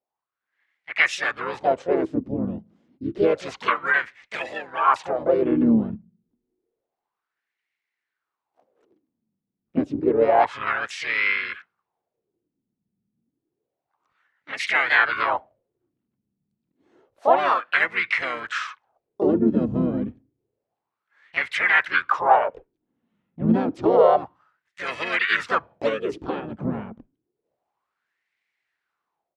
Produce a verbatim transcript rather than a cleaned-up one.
Like I said, there is no transfer portal. You can't just get rid of the whole roster and wait a new one. That's a good reaction. Let's see. Let's go with Abigail. Funny how every coach under the hood have turned out to be crap. And without Tom, the hood is the biggest pile of crap.